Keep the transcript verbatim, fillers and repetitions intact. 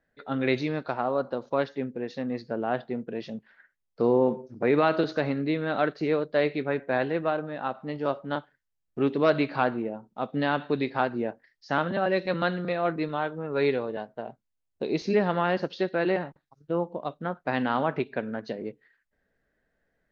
अंग्रेजी में कहावत है, first impression is the last impression. तो वही बात है, उसका हिंदी में अर्थ ये होता है कि भाई पहले बार में आपने जो अपना रुतबा दिखा दिया, अपने आप को दिखा दिया, सामने वाले के मन में और दिमाग में वही रह जाता है। तो इसलिए हमारे सबसे पहले हम लोगों को अपना पहनावा ठीक करना चाहिए।